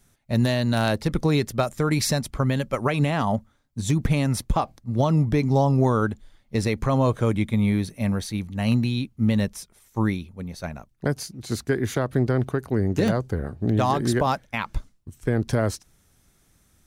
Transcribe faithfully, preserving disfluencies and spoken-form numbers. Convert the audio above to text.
And then uh, typically it's about thirty cents per minute. But right now, Zupan's Pup, one big long word, is a promo code you can use and receive ninety minutes free when you sign up. That's just get your shopping done quickly and get yeah. out there. You, Dog you Spot app. Fantastic.